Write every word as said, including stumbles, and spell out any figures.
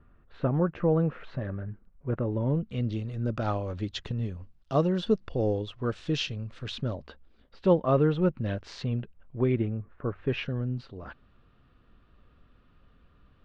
Some were trolling for salmon, with a lone Indian in the bow of each canoe. Others with poles were fishing for smelt. Still others with nets seemed waiting for fishermen's luck.